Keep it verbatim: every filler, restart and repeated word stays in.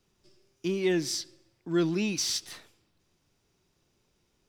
he is released